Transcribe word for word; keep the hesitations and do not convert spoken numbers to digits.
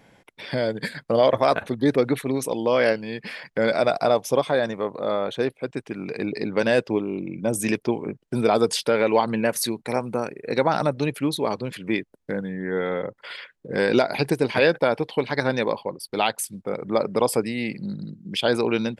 يعني انا بعرف اقعد في البيت واجيب فلوس، الله يعني إيه؟ يعني انا انا بصراحه يعني ببقى شايف حته ال ال البنات والناس دي اللي بتو- بتنزل عايزه تشتغل واعمل نفسي والكلام ده، يا جماعه انا ادوني فلوس وقعدوني في البيت يعني. آه، آه، لا حته الحياه انت هتدخل حاجه تانيه بقى خالص، بالعكس انت لا الدراسه دي م- مش عايز اقول ان انت